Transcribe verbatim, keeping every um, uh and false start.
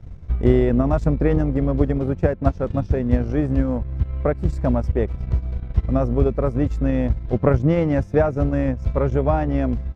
И на нашем тренинге мы будем изучать наши отношения с жизнью в практическом аспекте. У нас будут различные упражнения, связанные с проживанием